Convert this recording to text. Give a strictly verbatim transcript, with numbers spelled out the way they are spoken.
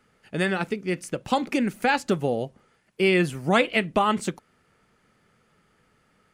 And then I think it's the Pumpkin Festival is right at Bon Secours.